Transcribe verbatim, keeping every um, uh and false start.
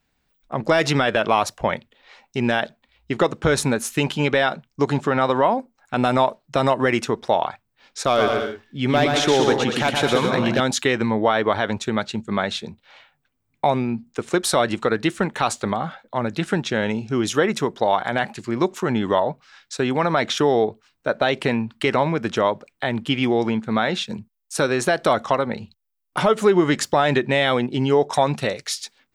I'm glad you made that last point, in that you've got the person that's thinking about looking for another role and they're not they're not ready to apply. So, so you, make you make sure, sure that you capture, capture them, them and you don't scare them away by having too much information. On the flip side, you've got a different customer on a different journey who is ready to apply and actively look for a new role. So you want to make sure that they can get on with the job and give you all the information. So there's that dichotomy. Hopefully we've explained it now in, in your context,